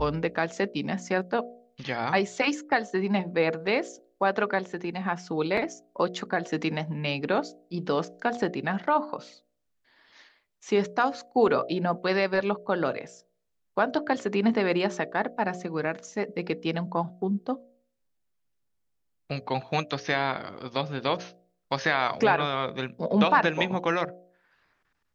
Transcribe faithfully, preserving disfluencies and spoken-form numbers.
cajón de calcetines, ¿cierto? Ya. Hay seis calcetines verdes, cuatro calcetines azules, ocho calcetines negros y dos calcetines rojos. Si está oscuro y no puede ver los colores, ¿cuántos calcetines debería sacar para asegurarse de que tiene un conjunto? Un conjunto, o sea, dos de dos. O sea, Claro, uno del, un dos par, del mismo po. color.